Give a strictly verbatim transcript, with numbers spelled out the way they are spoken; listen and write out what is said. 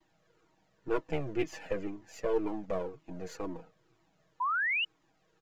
Nothing beats having Xiao Long Bao in the summer.